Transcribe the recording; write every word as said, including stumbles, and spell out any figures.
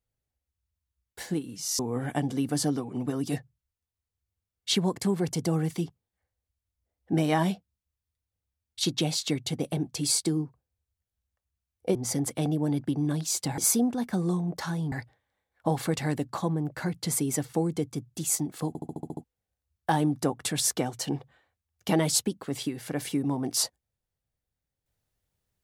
Please, door and leave us alone, will you? She walked over to Dorothy. May I? She gestured to the empty stool. And since anyone had been nice to her, it seemed like a long time, offered her the common courtesies afforded to decent folk. I'm Doctor Skelton. Can I speak with you for a few moments?